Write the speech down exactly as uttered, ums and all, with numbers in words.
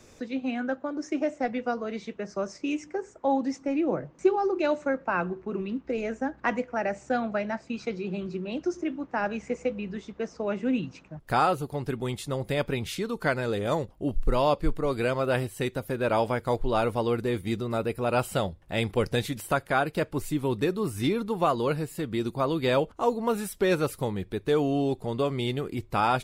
de renda quando se recebe valores de pessoas físicas ou do exterior. Se o aluguel for pago por uma empresa, a declaração vai na ficha de rendimentos tributáveis recebidos de pessoa jurídica. Caso o contribuinte não tenha preenchido o Carnê-Leão, o próprio programa da Receita Federal vai calcular o valor devido na declaração. É importante destacar que é possível deduzir do valor recebido com aluguel algumas despesas como I P T U, condomínio e taxa